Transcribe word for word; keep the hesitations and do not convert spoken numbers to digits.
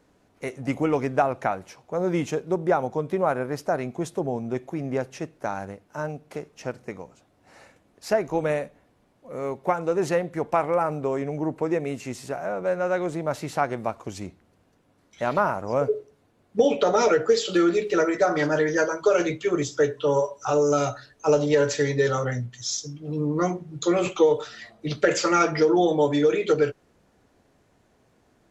e di quello che dà al calcio, quando dice dobbiamo continuare a restare in questo mondo e quindi accettare anche certe cose. Sai come eh, quando ad esempio parlando in un gruppo di amici si sa, eh, è andata così ma si sa che va così. È amaro, eh? Molto amaro, e questo devo dirti la verità mi ha meravigliato ancora di più rispetto alla, alla dichiarazione di De Laurentiis. Non conosco il personaggio, l'uomo Vigorito, per